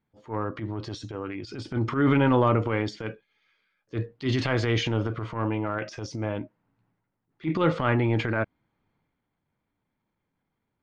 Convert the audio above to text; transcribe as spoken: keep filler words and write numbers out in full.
for people with disabilities. It's been proven in a lot of ways that the digitization of the performing arts has meant people are finding international